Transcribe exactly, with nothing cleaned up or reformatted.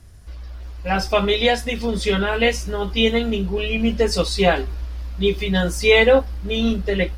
Las familias disfuncionales no tienen ningún límite social, ni financiero ni intelectual.